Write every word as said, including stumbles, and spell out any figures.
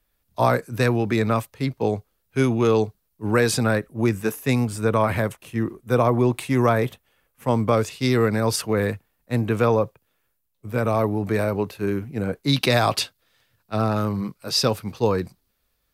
I there will be enough people who will resonate with the things that I have cu- that I will curate from both here and elsewhere and develop, that I will be able to, you know, eke out um, a self-employed